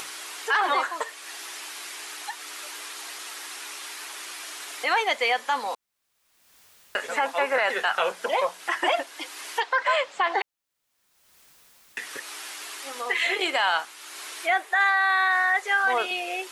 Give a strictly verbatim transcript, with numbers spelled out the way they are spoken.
あえ、まいなちゃんやったもん。さんかいぐらいやった。え？え？さんかい。でも無理だ。やったー、勝利。